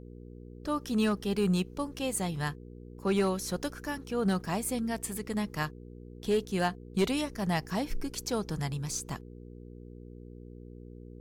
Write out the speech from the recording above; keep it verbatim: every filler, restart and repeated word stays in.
当期における日本経済は雇用・所得環境の改善が続く中、景気は緩やかな回復基調となりました。